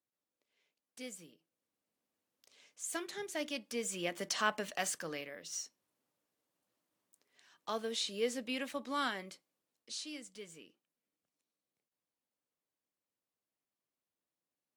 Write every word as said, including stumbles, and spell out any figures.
Dizzy. Sometimes I get dizzy at the top of escalators. Although she is a beautiful blonde, she is dizzy.